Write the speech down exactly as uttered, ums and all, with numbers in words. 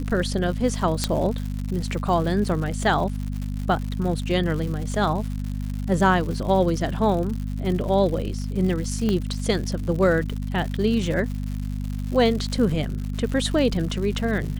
person of his household, Mister Collins or myself, but most generally myself, as I was always at home, and always, in the received sense of the word, at leisure, went to him to persuade him to return.